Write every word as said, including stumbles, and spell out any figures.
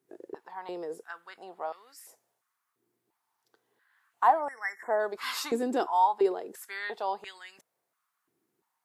her name is uh, Whitney Rose. I really like her because she's into all the like spiritual healing